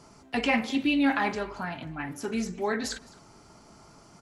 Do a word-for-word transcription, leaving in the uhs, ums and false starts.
Again, keeping your ideal client in mind. So these board descriptions